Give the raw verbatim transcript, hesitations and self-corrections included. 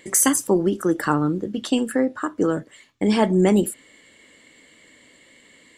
successful weekly column that became very popular and had many